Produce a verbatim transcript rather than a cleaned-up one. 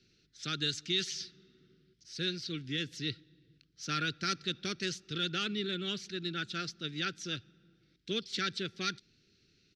S-a deschis sensul vieții, s-a arătat că toate strădanile noastre din această viață, tot ceea ce fac